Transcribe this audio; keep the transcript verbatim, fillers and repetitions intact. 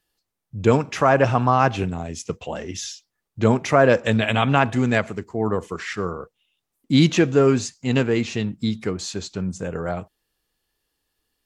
Don't try to homogenize the place. Don't try to, and, and I'm not doing that for the corridor for sure. Each of those innovation ecosystems that are out